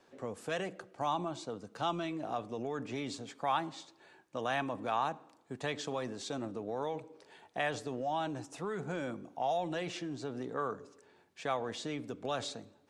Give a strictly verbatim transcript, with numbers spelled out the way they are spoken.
prophetic promise of the coming of the Lord Jesus Christ, the Lamb of God, who takes away the sin of the world, as the one through whom all nations of the earth shall receive the blessing